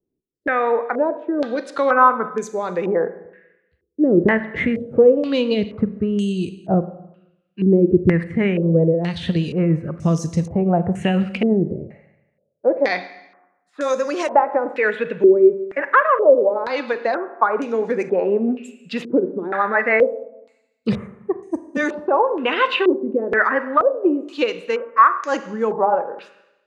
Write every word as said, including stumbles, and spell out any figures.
So I'm not sure what's going on with Miss Wanda here. No, that she's framing it to be a negative thing when it actually is a positive thing, like a self-care day. Okay. So then we head back downstairs with the boys, and I don't know why, but them fighting over the games just put a smile on my face. They're so natural together. I love these kids. They act like real brothers.